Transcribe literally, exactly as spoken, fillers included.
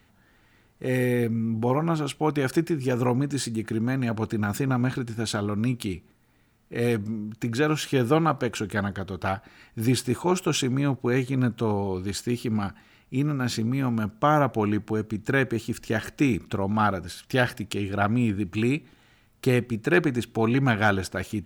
Ε, μπορώ να σας πω ότι αυτή τη διαδρομή τη συγκεκριμένη από την Αθήνα μέχρι τη Θεσσαλονίκη ε, την ξέρω σχεδόν απ' έξω και ανακατοτά. Δυστυχώς το σημείο που έγινε το δυστύχημα είναι ένα σημείο με πάρα πολύ που επιτρέπει, έχει φτιαχτεί τρομάρα της, φτιάχτηκε η γραμμή η διπλή και επιτρέπει τις πολύ μεγάλες ταχύτητες